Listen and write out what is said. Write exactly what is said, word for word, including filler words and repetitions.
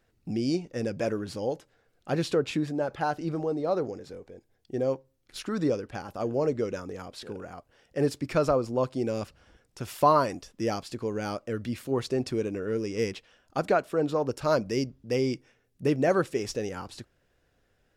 me and a better result, I just start choosing that path even when the other one is open. You know, screw the other path. I want to go down the obstacle yeah. route. And it's because I was lucky enough to find the obstacle route or be forced into it at an early age. I've got friends all the time. They, they, they've never faced any obstacle.